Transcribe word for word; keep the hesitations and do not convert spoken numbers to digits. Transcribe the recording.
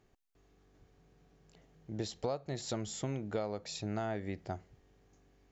бесплатный samsung galaxy на авито